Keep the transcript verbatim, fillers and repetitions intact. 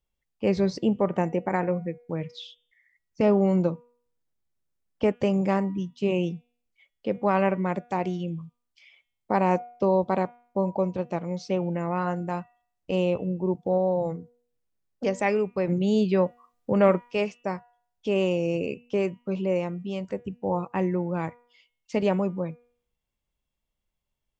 que eso es importante para los recuerdos. Segundo, que tengan D J, que puedan armar tarima para todo, para con- contratar, no sé, una banda, eh, un grupo, ya sea grupo de millo, una orquesta, que, que pues le dé ambiente tipo a- al lugar. Sería muy bueno.